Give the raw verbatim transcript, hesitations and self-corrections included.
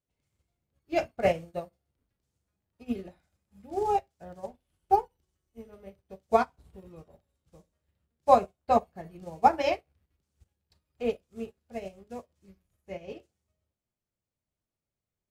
io prendo il due rosso e lo metto qua sul rosso, poi tocca di nuovo a me e mi prendo il sei